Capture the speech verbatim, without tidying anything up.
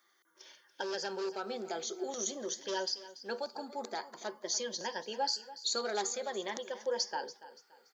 El desenvolupament dels usos industrials no pot comportar afectacions negatives sobre la seva dinàmica forestal.